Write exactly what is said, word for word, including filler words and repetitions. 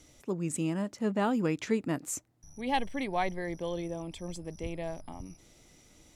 Louisiana to evaluate treatments. We had a pretty wide variability, though, in terms of the data. Um,